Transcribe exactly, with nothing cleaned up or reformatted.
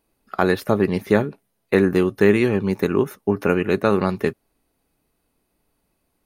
Al estado inicial, el deuterio emite luz ultravioleta durante